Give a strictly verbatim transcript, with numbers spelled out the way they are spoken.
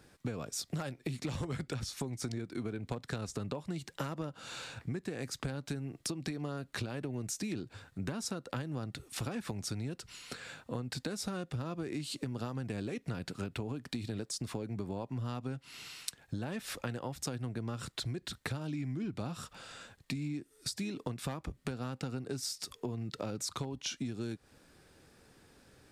Wer weiß. Nein, ich glaube, das funktioniert über den Podcast dann doch nicht, aber mit der Expertin zum Thema Kleidung und Stil, das hat einwandfrei funktioniert und deshalb habe ich im Rahmen der Late-Night-Rhetorik, die ich in den letzten Folgen beworben habe, live eine Aufzeichnung gemacht mit Kali Mühlbach, die Stil- und Farbberaterin ist und als Coach ihre